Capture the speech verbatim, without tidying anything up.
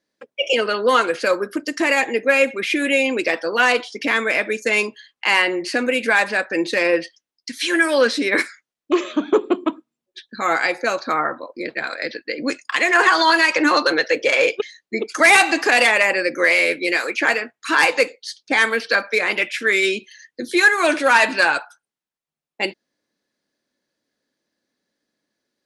taking a little longer. So we put the cutout in the grave, we're shooting, we got the lights, the camera, everything. And somebody drives up and says, the funeral is here. I felt horrible, you know. We, I don't know how long I can hold them at the gate. We grab the cutout out of the grave, you know. We try to hide the camera stuff behind a tree. The funeral drives up.